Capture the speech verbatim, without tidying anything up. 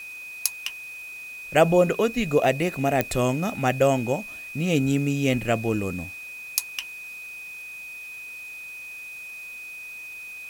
Rabond odhigo adek maratong' madongo ni e nyim yiend rabolono.